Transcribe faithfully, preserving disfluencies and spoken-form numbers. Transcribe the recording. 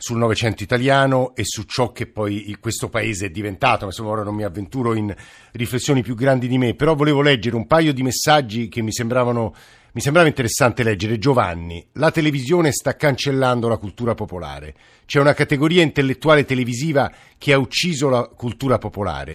sul Novecento italiano e su ciò che poi questo paese è diventato. Insomma, ora non mi avventuro in riflessioni più grandi di me, però volevo leggere un paio di messaggi che mi sembravano mi sembrava interessante leggere. Giovanni: la televisione sta cancellando la cultura popolare. C'è una categoria intellettuale televisiva che ha ucciso la cultura popolare.